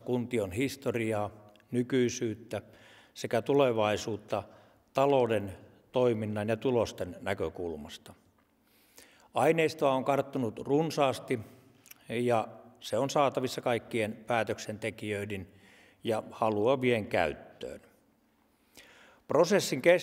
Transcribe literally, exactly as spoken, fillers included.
Kuntion historiaa, nykyisyyttä sekä tulevaisuutta talouden, toiminnan ja tulosten näkökulmasta. Aineistoa on karttunut runsaasti ja se on saatavissa kaikkien päätöksentekijöiden ja haluavien käyttöön. Prosessin